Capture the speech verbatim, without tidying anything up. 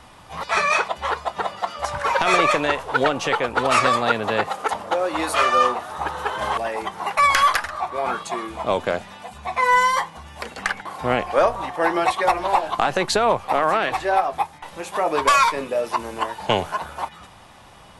How many can they, one chicken, one hen lay in a day? Well, usually they'll lay one or two. Okay. All right. Well, you pretty much got them all. I think so. All right. Good job. There's probably about ten dozen in there. Hmm.